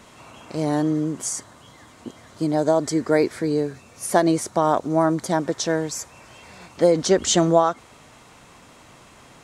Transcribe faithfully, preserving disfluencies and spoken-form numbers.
and you know, they'll do great for you. Sunny spot, warm temperatures. The Egyptian walk